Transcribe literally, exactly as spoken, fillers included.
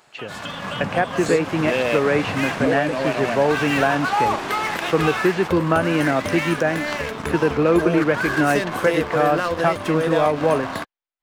A captivating exploration of finance's evolving landscape, from the physical money in our piggy banks to the globally recognized credit cards tucked into our wallets.